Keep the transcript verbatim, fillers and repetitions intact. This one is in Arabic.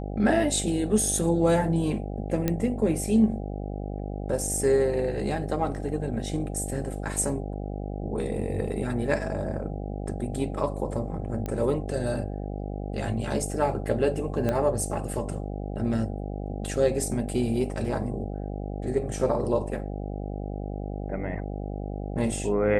ماشي، بص هو يعني التمرينتين كويسين، بس آه، يعني طبعا كده كده الماشين بتستهدف احسن، ويعني لا آه، بتجيب اقوى طبعا. فانت لو انت يعني عايز تلعب الكابلات دي ممكن نلعبها، بس بعد فترة لما شوية جسمك ايه يتقل يعني، وتلم شوية عضلات يعني. تمام. ماشي.